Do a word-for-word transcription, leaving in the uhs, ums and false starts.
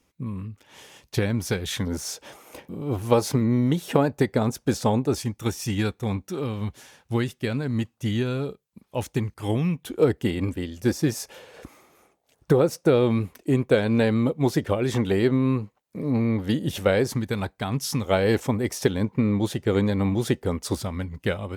Mhm. Jam Sessions. Was mich heute ganz besonders interessiert und äh, wo ich gerne mit dir auf den Grund äh, gehen will, das ist, du hast ähm, in deinem musikalischen Leben, mh, wie ich weiß, mit einer ganzen Reihe von exzellenten Musikerinnen und Musikern zusammengearbeitet.